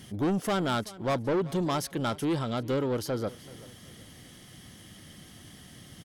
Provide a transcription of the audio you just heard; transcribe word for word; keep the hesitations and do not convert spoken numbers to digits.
गुंफा नाच वा बौध्द मास्क नाचूय हांगा दर वर्सा जाता.